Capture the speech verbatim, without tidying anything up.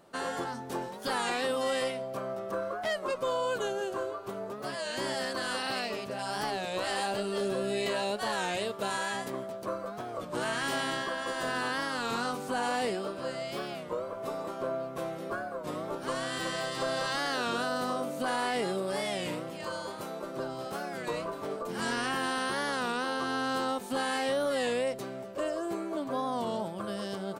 fly away every morning when I die. Hallelujah, bye bye. I'll fly away. I'll fly away. I'll fly away in the morning.